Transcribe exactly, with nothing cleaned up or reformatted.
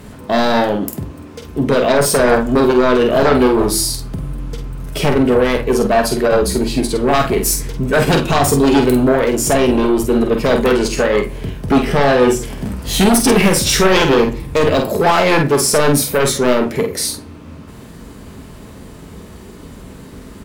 Um, but also, moving on in other news, Kevin Durant is about to go to the Houston Rockets. Possibly even more insane news than the Mikal Bridges trade, because Houston has traded and acquired the Suns' first round picks.